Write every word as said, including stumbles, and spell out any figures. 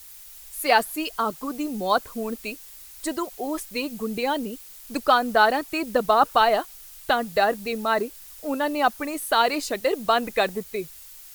ਸਿਆਸੀ ਆਗੂ ਦੀ ਮੌਤ ਹੋਣ 'ਤੇ ਜਦੋਂ ਉਸ ਦੇ ਗੁੰਡਿਆਂ ਨੇ ਦੁਕਾਨਦਾਰਾਂ 'ਤੇ ਦਬਾਅ ਪਾਇਆ ਤਾਂ ਡਰ ਦੇ ਮਾਰੇ ਉਨ੍ਹਾਂ ਨੇ ਆਪਣੇ ਸਾਰੇ ਸ਼ਟਰ ਬੰਦ ਕਰ ਦਿੱਤੇ।